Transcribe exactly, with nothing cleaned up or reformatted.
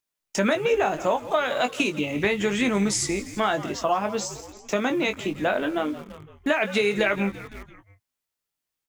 تمني لا اتوقع اكيد يعني بين جورجينيو وميسي ما ادري صراحه، بس تمني اكيد لا، لانه لاعب جيد لاعب